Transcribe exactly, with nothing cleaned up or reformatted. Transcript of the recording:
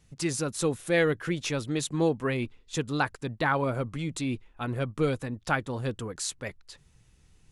It is that so fair a creature as Miss Mowbray should lack the dower her beauty and her birth entitle her to expect.